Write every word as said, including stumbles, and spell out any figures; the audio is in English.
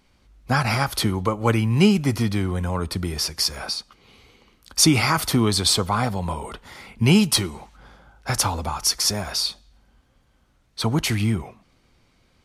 Not have to, but what he needed to do in order to be a success. See, have to is a survival mode. Need to, that's all about success. So which are you?